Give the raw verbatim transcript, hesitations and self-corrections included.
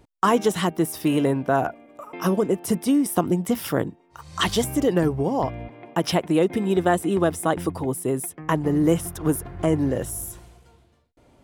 I just had this feeling that I wanted to do something different. I just didn't know what. I checked the Open University website for courses, and the list was endless.